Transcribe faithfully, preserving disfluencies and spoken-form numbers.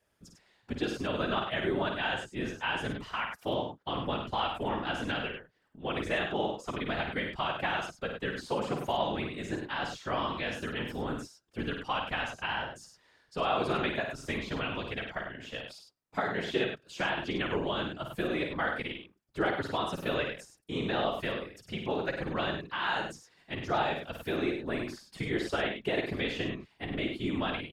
But just know that not everyone as, is as impactful on one platform as another. One example, somebody might have a great podcast, but their social following isn't as strong as their influence through their podcast ads. So I always want to make that distinction when I'm looking at partnerships. Partnership strategy number one, affiliate marketing, direct response affiliates, email affiliates, people that can run ads and drive affiliate links to your site, get a commission, and make you money.